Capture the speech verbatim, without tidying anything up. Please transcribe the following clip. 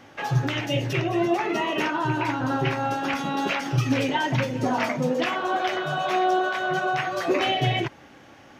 मेरा दिल का खुदा